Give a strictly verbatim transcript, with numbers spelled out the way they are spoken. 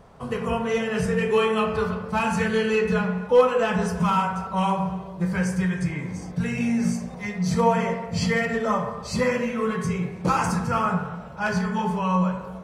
They come here and they say they're going up to Fancy later. All of that is part of the festivities. Please enjoy it. Share the love. Share the unity. Pass it on as you move forward.